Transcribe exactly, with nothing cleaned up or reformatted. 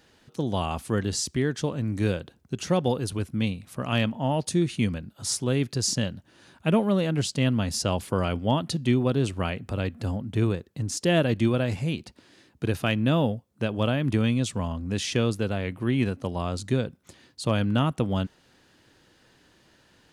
the law, for it is spiritual and good. The trouble is with me, for I am all too human, a slave to sin. I don't really understand myself, for I want to do what is right, but I don't do it. Instead, I do what I hate. But if I know that what I am doing is wrong, this shows that I agree that the law is good. So I am not the one